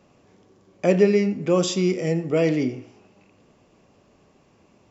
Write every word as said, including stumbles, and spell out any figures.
Adeline Dorsey and Brylee